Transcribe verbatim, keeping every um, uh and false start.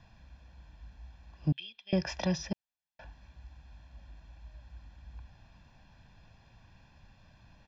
Битва экстрасенсов.